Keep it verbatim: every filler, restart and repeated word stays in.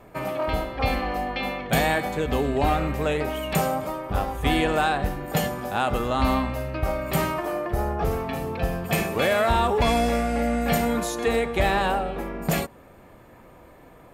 Back to the one place I feel like I belong, where I won't stick out